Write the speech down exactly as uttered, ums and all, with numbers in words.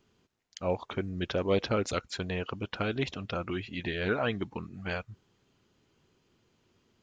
Auch können Mitarbeiter als Aktionäre beteiligt und dadurch ideell eingebunden werden.